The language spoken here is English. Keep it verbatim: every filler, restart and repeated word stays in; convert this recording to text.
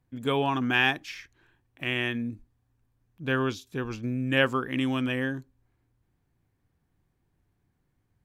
go on a match and there was there was never anyone there.